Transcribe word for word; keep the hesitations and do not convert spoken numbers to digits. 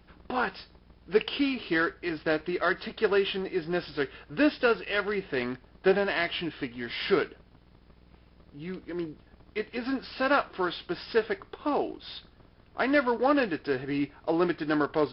But the key here is that the articulation is necessary. This does everything that an action figure should. You, I mean, it isn't set up for a specific pose. I never wanted it to be a limited number of poses.